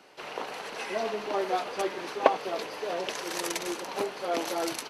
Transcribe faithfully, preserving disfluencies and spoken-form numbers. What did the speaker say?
Rather than worry about taking the glass out of itself, we're going to remove the whole tailgate